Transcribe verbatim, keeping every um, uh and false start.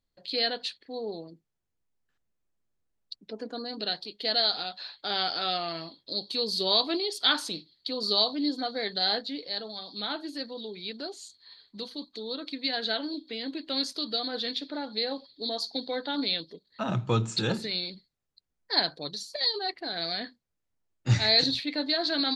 que era tipo. Tô tentando lembrar que, que era a, a, a, o que os OVNIs. Ah, sim. Que os OVNIs, na verdade, eram naves evoluídas do futuro que viajaram no tempo e estão estudando a gente para ver o, o nosso comportamento. Ah, pode Tipo ser? assim. É, pode ser, né, cara? Né? Aí a gente fica viajando.